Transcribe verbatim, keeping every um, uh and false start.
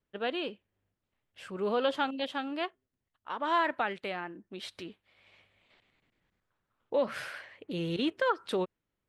বাড়ি শুরু হলো সঙ্গে সঙ্গে আবার পাল্টে আন মিষ্টি। ওহ, এই তো চল।